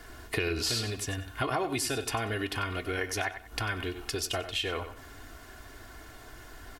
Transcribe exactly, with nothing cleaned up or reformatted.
Cause ten minutes in. How, how about we set a time every time, like the exact time to, to start the show?